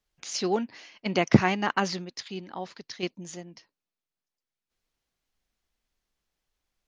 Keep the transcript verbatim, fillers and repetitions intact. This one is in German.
Aktion, in der keine Asymmetrien aufgetreten sind.